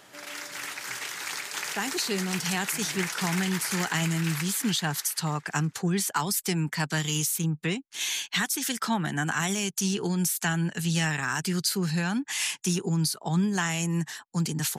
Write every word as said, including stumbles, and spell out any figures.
Dankeschön und herzlich willkommen zu einem Wissenschaftstalk am Puls aus dem Kabarett Simpel. Herzlich willkommen an alle, die uns dann via Radio zuhören, die uns online und in der